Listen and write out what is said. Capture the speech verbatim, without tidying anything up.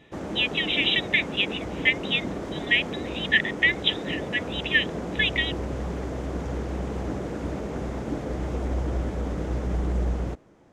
也就是圣诞节前三天，往来东西马的单程航班机票最高。